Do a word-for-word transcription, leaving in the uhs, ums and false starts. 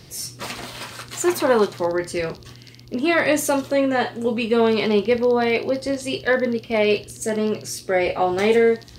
So that's what I look forward to. And here is something that will be going in a giveaway, which is the Urban Decay Setting Spray All-Nighter.